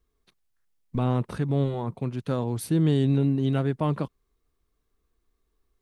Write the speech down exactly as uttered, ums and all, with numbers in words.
Ben, un très bon un conducteur aussi, mais il, n- il n'avait pas encore